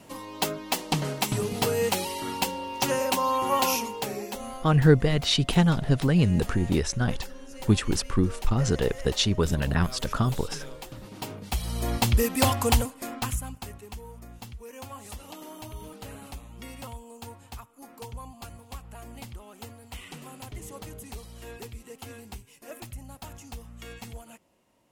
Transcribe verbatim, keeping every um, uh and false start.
On her bed, she cannot have lain the previous night, which was proof positive that she was an announced accomplice.